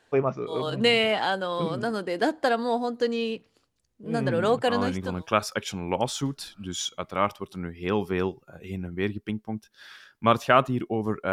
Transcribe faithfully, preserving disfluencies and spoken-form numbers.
超えます？うもう、ん。ね、あの、なうん。ので、だったらもうほんとに、なんだろう、ローうん、カルのaanleiding van een人の class action lawsuit. Dus uiteraard wordt er nu heel veel, uh, heen en weer gepingpongd. Maar het gaat hier over, uh